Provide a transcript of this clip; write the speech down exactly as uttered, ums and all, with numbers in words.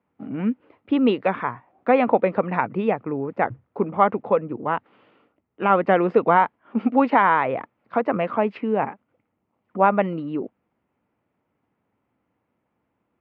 พี่มิกอะค่ะก็ยังคงเป็นคำถามที่อยากรู้จากคุณพ่อทุกคนอยู่ว่าเราจะรู้สึกว่าผู้ชายอะเขาจะไม่ค่อยเชื่อว่ามันมีอยู่